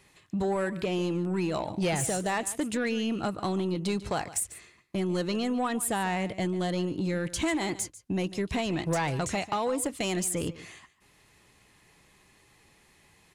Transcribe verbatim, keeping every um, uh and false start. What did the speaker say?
board game real. Yes. So that's the dream of owning a duplex and living in one side and letting your tenant make your payment. Right. Okay. Always a fantasy.